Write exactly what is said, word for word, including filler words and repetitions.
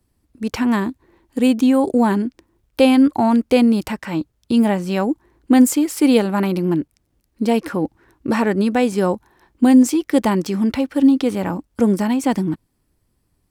बिथाङा radio उवान, ten अन टेननि थाखाय इंराजियाव मोनसे सिरियेल बानायदोंमोन, जायखौ भारतनि बायजोआव मोनजि गोदान दिहुनथायफोरनि गेजेराव रंजानाय जादोंमोन।